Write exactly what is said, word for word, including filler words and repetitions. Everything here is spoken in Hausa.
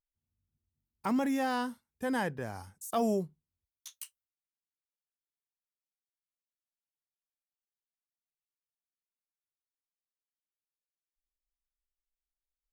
Amarya tana da tsawo.